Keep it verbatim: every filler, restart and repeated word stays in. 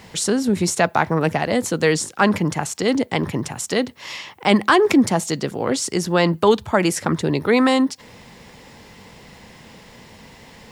forces, if you step back and look at it. So there's uncontested and contested. And uncontested divorce is when both parties come to an agreement